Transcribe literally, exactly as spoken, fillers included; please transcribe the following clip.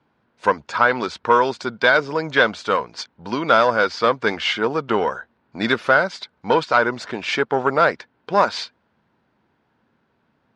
From timeless pearls to dazzling gemstones, Blue Nile has something she'll adore. Need it fast? Most items can ship overnight. Plus,